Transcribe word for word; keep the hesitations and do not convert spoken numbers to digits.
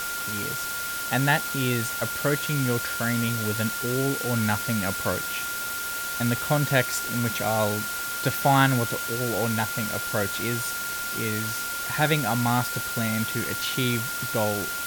is, and that is approaching your training with an all or nothing approach. And the context in which I'll define what the all or nothing approach is, is having a master plan to achieve goal